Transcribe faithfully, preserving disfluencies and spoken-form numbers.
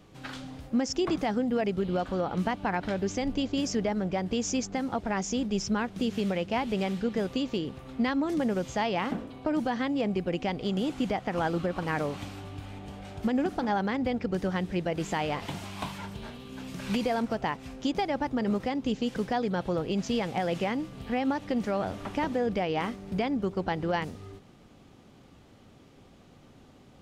Meski di tahun dua ribu dua puluh empat para produsen T V sudah mengganti sistem operasi di Smart T V mereka dengan Google T V, namun menurut saya, perubahan yang diberikan ini tidak terlalu berpengaruh. Menurut pengalaman dan kebutuhan pribadi saya, di dalam kota, kita dapat menemukan T V Kuka lima puluh inci yang elegan, remote control, kabel daya, dan buku panduan.